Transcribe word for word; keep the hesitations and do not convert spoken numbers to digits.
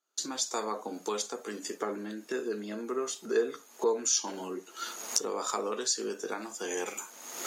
La misma estaba compuesta principalmente de miembros del Komsomol, trabajadores y veteranos de guerra.